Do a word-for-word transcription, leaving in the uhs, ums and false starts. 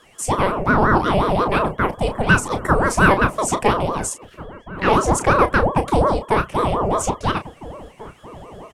Se ordenaba a rellenar partículas y cómo se habla física de ellas. A esa escala tan pequeñita que ni siquiera